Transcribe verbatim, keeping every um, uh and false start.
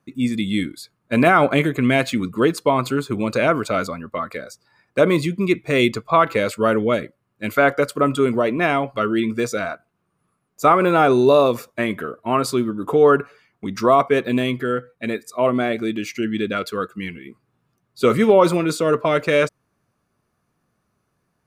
easy to use. And now Anchor can match you with great sponsors who want to advertise on your podcast. That means you can get paid to podcast right away. In fact, that's what I'm doing right now by reading this ad. Simon and I love Anchor. Honestly, we record, we drop it in Anchor, and it's automatically distributed out to our community. So if you've always wanted to start a podcast,